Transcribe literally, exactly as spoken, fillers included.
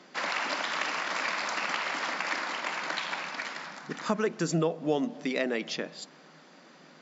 The public does not want the N H S